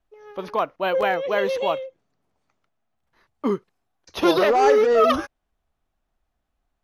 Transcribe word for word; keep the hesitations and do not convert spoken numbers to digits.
For the squad. Where, where, where is squad? Ooh. Squad arriving!